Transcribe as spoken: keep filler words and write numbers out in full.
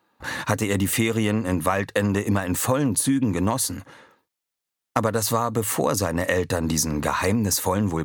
hatte er die Ferien in Waldende immer in vollen Zügen genossen. Aber das war bevor seine Eltern diesen geheimnisvollen, wohl